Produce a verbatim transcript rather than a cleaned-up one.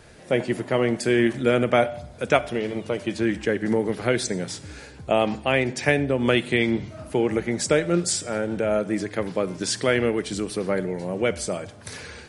Thank you for coming to learn about Adaptamine, and thank you to J P Morgan for hosting us. Um, I intend on making forward-looking statements, and uh, these are covered by the disclaimer, which is also available on our website.